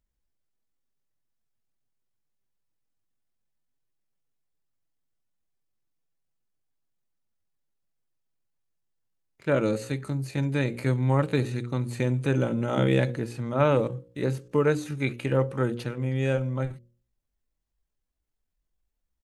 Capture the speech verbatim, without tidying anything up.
Claro, soy consciente de que he muerto y soy consciente de la nueva vida que se me ha dado. Y es por eso que quiero aprovechar mi vida al máximo.